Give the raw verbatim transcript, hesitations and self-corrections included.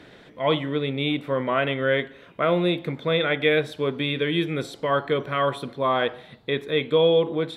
all you really need for a mining rig. My only complaint, I guess, would be they're using the Sparco power supply. It's a gold, which